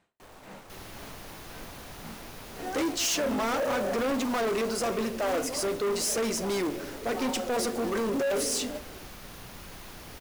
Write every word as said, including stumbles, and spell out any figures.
Tente chamar a grande maioria dos habilitados, que são em torno de seis mil, para que a gente possa cobrir um déficit